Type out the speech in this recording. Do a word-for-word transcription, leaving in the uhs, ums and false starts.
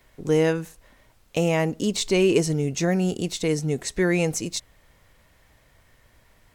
live. And each day is a new journey. Each day is a new experience. Each